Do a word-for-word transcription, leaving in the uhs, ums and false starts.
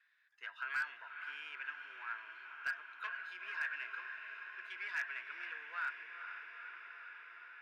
เดี๋ยวข้างล่างผมบอกพี่ไม่ต้องห่วงแต่ก็เมื่อกี้พี่หายไปไหนก็เมื่อกี้พี่หายไปไหนก็ไม่รู้ว่า